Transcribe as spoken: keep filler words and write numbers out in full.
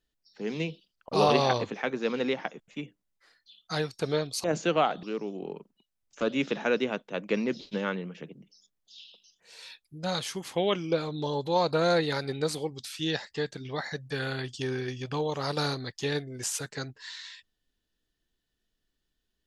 فاهمني؟ هو ليه حق اه في الحاجه زي ما انا ليه حق فيها، ايوه تمام صح. فيها صيغه غيره. فدي في الحاله دي هت- هتجنبنا يعني المشاكل دي. لا شوف، هو الموضوع ده يعني الناس غلبت فيه، حكاية الواحد آه، ي- يدور على مكان للسكن.